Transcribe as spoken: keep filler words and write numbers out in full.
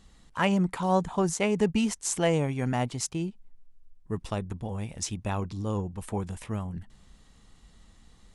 "I am called Jose the Beast Slayer, your majesty," replied the boy as he bowed low before the throne.